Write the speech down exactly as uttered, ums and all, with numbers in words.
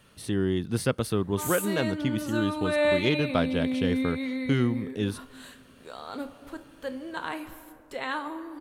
series. This episode was written and the T V series was created by Jac Schaeffer, who is gonna put the knife down.